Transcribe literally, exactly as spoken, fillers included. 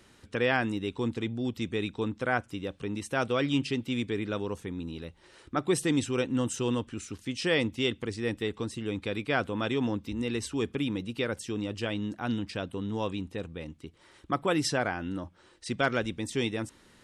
Tre anni dei contributi per i contratti di apprendistato agli incentivi per il lavoro femminile. Ma queste misure non sono più sufficienti e il Presidente del Consiglio incaricato, Mario Monti, nelle sue prime dichiarazioni ha già in- annunciato nuovi interventi. Ma quali saranno? Si parla di pensioni di anzianità